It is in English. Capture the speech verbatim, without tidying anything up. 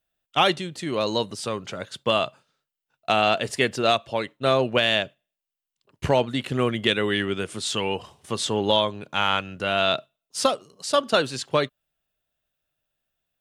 I do too. I love the soundtracks, but uh, it's getting to that point now where probably can only get away with it for so for so long, and uh, so sometimes it's quite